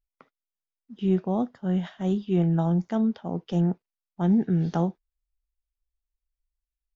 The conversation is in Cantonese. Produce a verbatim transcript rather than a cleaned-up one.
如果佢喺元朗金濤徑搵唔到